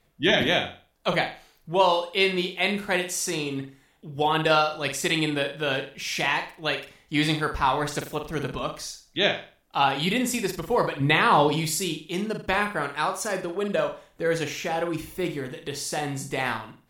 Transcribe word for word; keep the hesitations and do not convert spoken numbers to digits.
Yeah, yeah. Okay. Well, in the end credits scene, Wanda, like, sitting in the, the shack, like, using her powers to flip through the books. Yeah. Uh, you didn't see this before, but now you see in the background, outside the window, there is a shadowy figure that descends down.